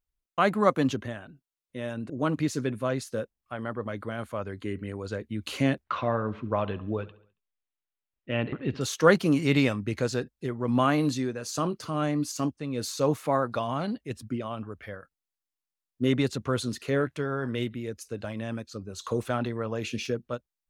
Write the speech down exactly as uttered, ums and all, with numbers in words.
I grew up in Japan, and one piece of advice that I remember my grandfather gave me was that you can't carve rotted wood. And it's a striking idiom because it, it reminds you that sometimes something is so far gone, it's beyond repair. Maybe it's a person's character, maybe it's the dynamics of this co-founding relationship, but